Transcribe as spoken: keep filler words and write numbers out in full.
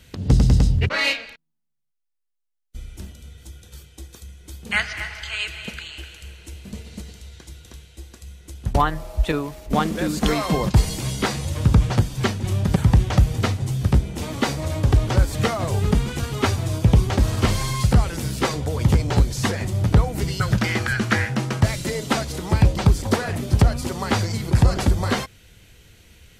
One, two, one, two, three, four. Let's go. Started as this young boy, came on the set. No video, no internet. Back then, touch the mic, he was a threat. Touch the mic, or even clutch the mic.